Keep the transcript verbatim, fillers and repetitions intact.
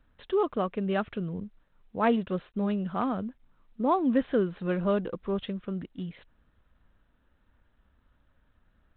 At two o'clock in the afternoon, while it was snowing hard, long whistles were heard approaching from the east.